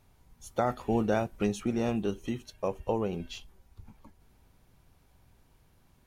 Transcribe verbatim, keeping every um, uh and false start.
Stadtholder Prince William the Fifth of Orange.